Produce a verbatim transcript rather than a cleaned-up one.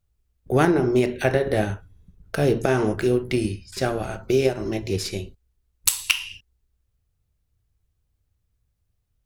Gwana mit adada ka ibango ki otii cawa abiro me dyeceng.